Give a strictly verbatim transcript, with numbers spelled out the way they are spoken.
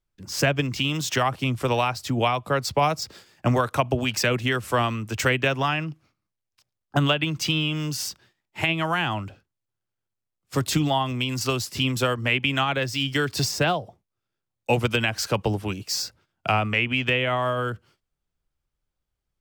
seven teams jockeying for the last two wildcard spots, and we're a couple weeks out here from the trade deadline, and letting teams hang around for too long means those teams are maybe not as eager to sell over the next couple of weeks. Uh, maybe they are